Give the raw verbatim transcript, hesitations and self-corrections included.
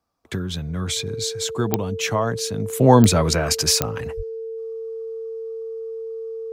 Doctors and nurses scribbled on charts and forms I was asked to sign.